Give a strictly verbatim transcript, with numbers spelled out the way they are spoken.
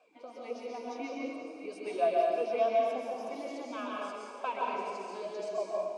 Os legislativos e os melhores projetos são selecionados para estes dias de